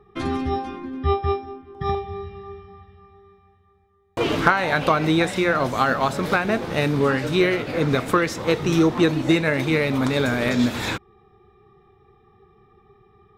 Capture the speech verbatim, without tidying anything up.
Hi, Antoine Diaz here of Our Awesome Planet, and we're here in the first Ethiopian dinner here in Manila. And